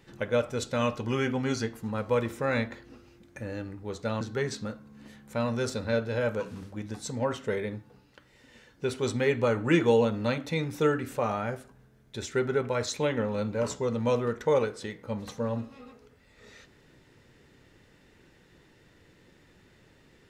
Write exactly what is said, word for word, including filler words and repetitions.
I got this down at the Blue Eagle Music from my buddy Frank, and was down in his basement, found this and had to have it, and we did some horse trading. This was made by Regal in nineteen thirty-five, distributed by Slingerland. That's where the mother of toilet seat comes from.